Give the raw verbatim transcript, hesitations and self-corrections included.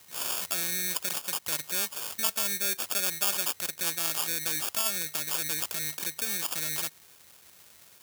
Ministerstwo Sportu. Ma tam być cała baza sportowa w Bejstanie, tak żeby ten krytyczny kalendarz